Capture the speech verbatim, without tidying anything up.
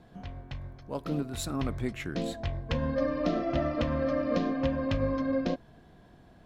Welcome to the Sound of Pictures.